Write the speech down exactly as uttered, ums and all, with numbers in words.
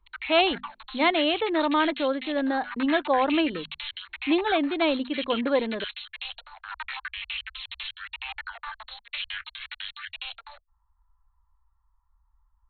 Hey, ഞാൻ ഏത് നിറമാണ് ചോദിച്ചതെന്ന് നിങ്ങൾക്ക് ഓർമ്മയില്ലേ? നിങ്ങൾ എന്തിനാ എനിക്കിത് കൊണ്ടുവരുന്നത്?